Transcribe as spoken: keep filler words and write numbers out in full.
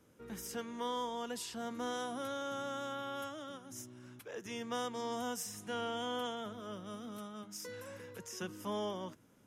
احتمالش هم هست بدیمم و از دست اتفاق